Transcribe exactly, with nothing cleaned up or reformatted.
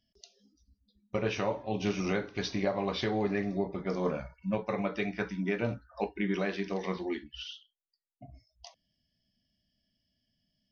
Per això el Jesuset castigava la seua llengua pecadora, no permetent que tingueren el privilegi dels redolins.